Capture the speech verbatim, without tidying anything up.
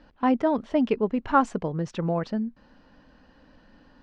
"I don't think it will be possible, Mister Morton."